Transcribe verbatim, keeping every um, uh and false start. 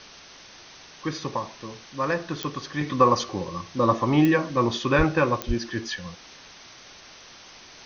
Questo patto va letto e sottoscritto dalla scuola, dalla famiglia, dallo studente all'atto di iscrizione.